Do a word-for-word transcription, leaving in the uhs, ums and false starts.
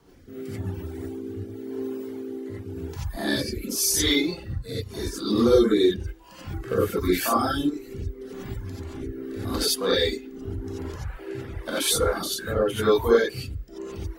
As you can see, it is loaded perfectly fine. I'll display Extra House cards real quick.